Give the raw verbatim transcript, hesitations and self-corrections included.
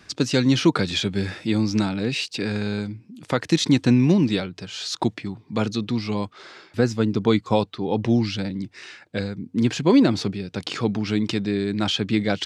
specjalnie szukać, żeby ją znaleźć. Faktycznie ten mundial też skupił bardzo dużo wezwań do bojkotu, oburzeń. Nie przypominam sobie takich oburzeń, kiedy nasze biegaczki